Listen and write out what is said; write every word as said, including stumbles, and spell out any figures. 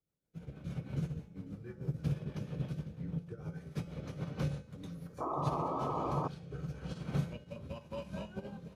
You live it, you die, you fight.